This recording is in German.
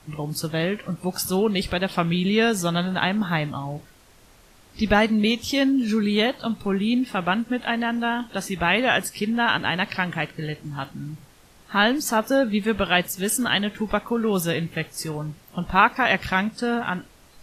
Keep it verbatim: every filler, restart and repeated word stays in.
Rom zur Welt und wuchs so nicht bei der Familie, sondern in einem Heim auf. Die beiden Mädchen Juliette und Pauline verband miteinander, dass sie beide als Kinder an einer Krankheit gelitten hatten. Holmes hatte, wie wir bereits wissen, eine Tuberkulose-Infektion und Parker erkrankte an